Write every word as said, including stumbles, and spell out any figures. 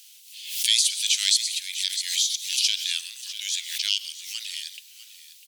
Faced with the choice between having your school shut down or losing your job on the one hand,